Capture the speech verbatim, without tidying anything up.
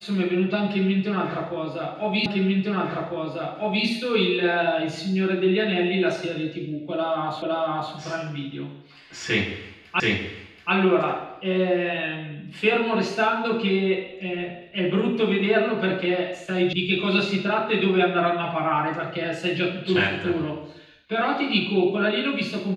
mi è venuta anche in mente un'altra cosa. Ho visto, in mente un'altra cosa. Ho visto il, il Signore degli Anelli, la serie tivù, quella, quella su Prime Video. Sì, sì. Allora, eh, fermo restando che eh, è brutto vederlo perché sai di che cosa si tratta e dove andranno a parare, perché sai già tutto certo. il futuro. Però ti dico, quella lì l'ho vista con